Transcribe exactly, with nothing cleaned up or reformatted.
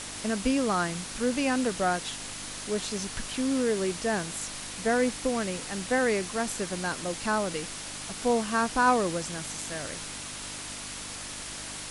in a beeline through the underbrush, which is peculiarly dense, very thorny, and very aggressive in that locality. A full half hour was necessary.